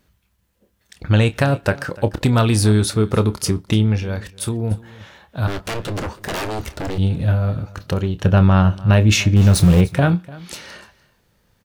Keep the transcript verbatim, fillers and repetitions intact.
mlieka, tak optimalizujú svoju produkciu tým, že chcú tento druh krávy, ktorý, ktorý teda má najvyšší výnos mlieka,